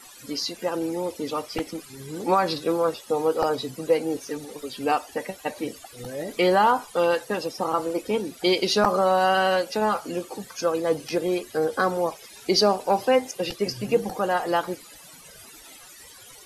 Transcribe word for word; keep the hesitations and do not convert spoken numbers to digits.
il est super mignon, t'es gentil et tout. Mmh. Moi, je, moi, j'étais en mode, oh, j'ai tout gagné, c'est bon, je suis là, t'as capé. Ouais. Et là, euh, tu vois, je sors avec elle. Et genre, euh, tu vois, le couple, genre, il a duré euh, un mois. Et genre, en fait, je vais t'expliquer pourquoi la, la